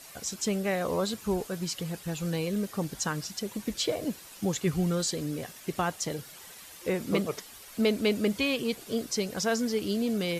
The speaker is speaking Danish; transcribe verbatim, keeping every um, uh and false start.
så tænker jeg også på, at vi skal have personale med kompetence til at kunne betjene måske hundrede senge mere. Det er bare et tal. Øh, men, men, men, men det er et, en ting, og så er jeg sådan set enig med,